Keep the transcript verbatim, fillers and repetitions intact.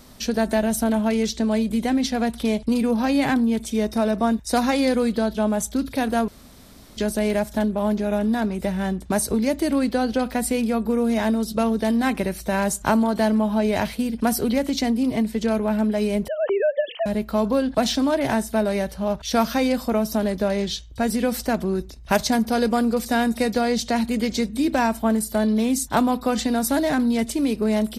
شده در رسانه‌های اجتماعی دیده می‌شود که نیروهای امنیتی طالبان ساحه رویداد را مسدود کرده و اجازه رفتن به آنجا را نمی‌دهند. مسئولیت رویداد را کسی یا گروه هنوز به عهده نگرفته است، اما در ماه‌های اخیر مسئولیت چندین انفجار و حمله انتحاری را در شهر کابل و شماری از ولایت‌ها شاخه خراسان داعش پذیرفته بود. هرچند طالبان گفتند که داعش تهدید جدی به افغانستان نیست، اما کارشناسان امنیتی می‌گویند که